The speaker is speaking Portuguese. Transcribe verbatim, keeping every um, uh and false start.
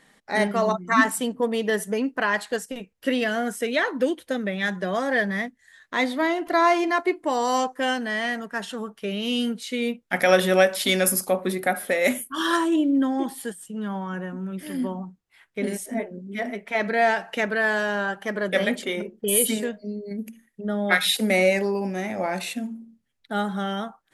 É, colocar Uhum. assim comidas bem práticas que criança e adulto também adora, né? A gente vai entrar aí na pipoca, né? No cachorro quente. Aquelas gelatinas nos copos de café. Ai, nossa senhora, muito bom. Eles é, Uhum. que- quebra quebra Quebra quebra-dente, quê? Sim. queixo. No, Marshmallow, né? Eu acho. aham.